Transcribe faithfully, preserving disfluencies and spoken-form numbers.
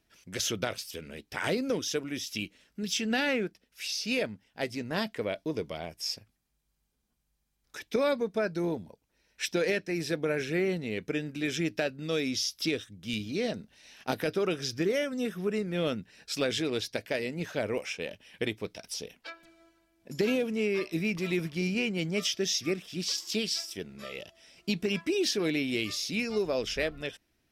Государственную тайну соблюсти начинают всем одинаково улыбаться. Кто бы подумал, что это изображение принадлежит одной из тех гиен, о которых с древних времен сложилась такая нехорошая репутация. Древние видели в гиене нечто сверхъестественное и приписывали ей силу волшебных